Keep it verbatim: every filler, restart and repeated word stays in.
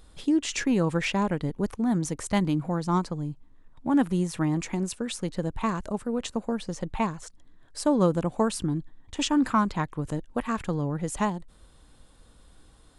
A huge tree overshadowed it, with limbs extending horizontally. One of these ran transversely to the path over which the horses had passed, so low that a horseman, to shun contact with it, would have to lower his head.